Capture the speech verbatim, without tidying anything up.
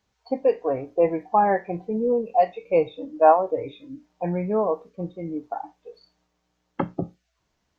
Typically, they require continuing education, validation, and renewal to continue practice.